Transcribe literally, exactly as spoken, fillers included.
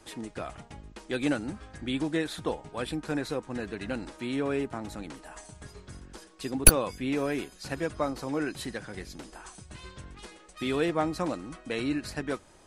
십니까? 여기는 미국의 수도 워싱턴에서 보내드리는 브이오에이 방송입니다. 지금부터 브이오에이 새벽 방송을 시작하겠습니다. 브이오에이 방송은 매일 새벽